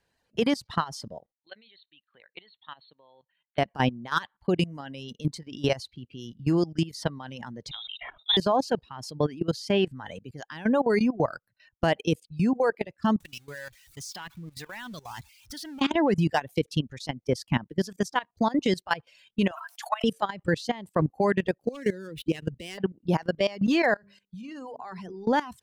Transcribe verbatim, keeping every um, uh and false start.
It is possible, let me just be clear, it is possible that by not putting money into the E S P P, you will leave some money on the table. It's also possible that you will save money, because I don't know where you work, but if you work at a company where the stock moves around a lot, it doesn't matter whether you got a fifteen percent discount, because if the stock plunges by, you know, twenty-five percent from quarter to quarter, if you have a bad, you have a bad year, you are left